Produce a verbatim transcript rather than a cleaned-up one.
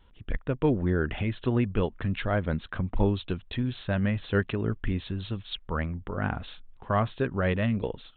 He picked up a weird, hastily built contrivance composed of two semicircular pieces of spring brass, crossed at right angles.